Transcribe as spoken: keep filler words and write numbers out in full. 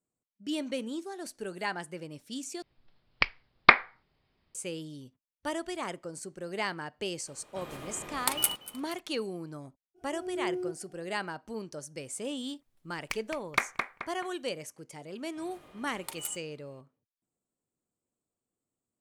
Bienvenido a los programas de beneficios C I. Para operar con su programa Pesos Open Sky, marque uno. Para operar con su programa Puntos B C I, marque dos. Para volver a escuchar el menú, marque cero.